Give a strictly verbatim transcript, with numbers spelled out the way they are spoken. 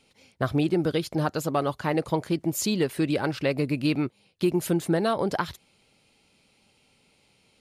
Nach Medienberichten hat es aber noch keine konkreten Ziele für die Anschläge gegeben. Gegen fünf Männer und acht